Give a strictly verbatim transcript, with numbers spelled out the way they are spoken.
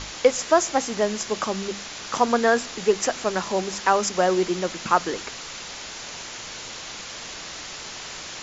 Its first residents were com commoners evicted from their homes elsewhere within the Republic.